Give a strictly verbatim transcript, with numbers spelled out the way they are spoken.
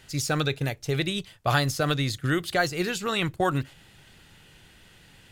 see some of the connectivity behind some of these groups. Guys, it is really important.